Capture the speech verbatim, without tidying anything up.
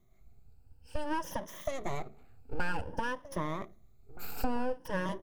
He was succeeded by Doctor Sir John